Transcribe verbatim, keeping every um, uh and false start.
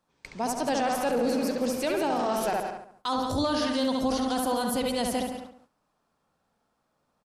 Басқа да жарыстарда өзімізді көрсетеміз, Алла қаласа. Ал қола жүлдені қоржынға салған Сабина Сәрсен